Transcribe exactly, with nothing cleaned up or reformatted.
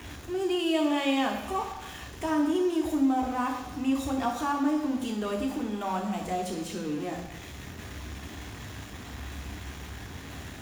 ไม่ดียังไงอ่ะก็การที่มีคนมารักมีคนเอาข้าวมาให้คุณกินโดยที่คุณนอนหายใจเฉยๆเนี่ย